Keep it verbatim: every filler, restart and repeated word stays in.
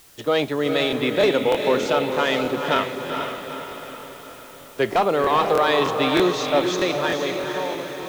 is going to remain debatable for some time to come. The governor authorized the use of state highway patrol.